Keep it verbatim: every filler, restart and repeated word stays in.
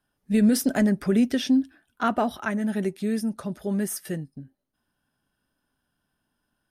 Wir müssen einen politischen, aber auch einen religiösen Kompromiss finden.